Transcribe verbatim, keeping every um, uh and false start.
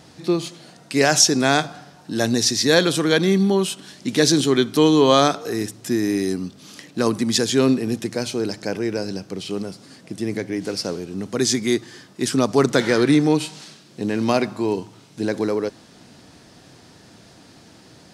que hacen a las necesidades de los organismos y que hacen sobre todo a este, la optimización, en este caso, de las carreras de las personas que tienen que acreditar saberes. Nos parece que es una puerta que abrimos en el marco de la colaboración.